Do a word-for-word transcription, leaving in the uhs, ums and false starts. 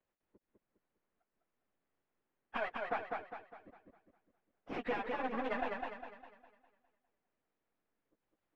Sí, claro, claro, mira, mira.